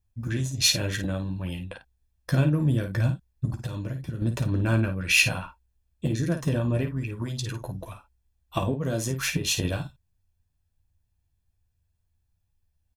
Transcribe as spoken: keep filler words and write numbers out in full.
buri nshanju na mwenda kandi omuyaga nigutambura kilomita munaana buri shaaha. Enjura teramara obwire bwingi erikugwa aho buraaze kusheshera